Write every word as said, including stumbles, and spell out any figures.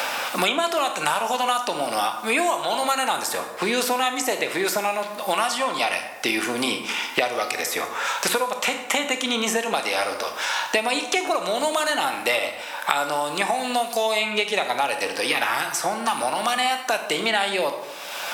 もう今となってなるほどなと思うのは、要はモノマネなんですよ。冬ソナ見せて冬ソナの同じようにやれっていう風にやるわけですよ。でそれを徹底的に似せるまでやると。で、まあ、一見これモノマネなんで、あの日本のこう演劇なんか慣れてると、いやな、そんなモノマネやったって意味ないよ